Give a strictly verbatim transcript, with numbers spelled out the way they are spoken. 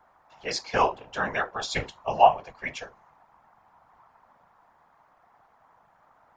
He is killed during their pursuit along with the creature.